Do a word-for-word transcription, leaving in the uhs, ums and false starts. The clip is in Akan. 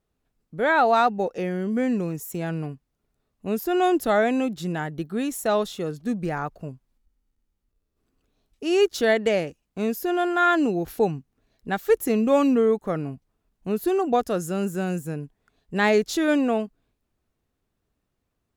Bere a wɔabɔ ewimber nnonsia no, nsu no ntɔre no gyina degree Celsius dubiako. Eyi kyerɛ dɛ nsu no n'ano wɔ fam, na fiti ndɔn no rekɔ no, nsu no bɔtɔ dzendzeendzen, na ekyir no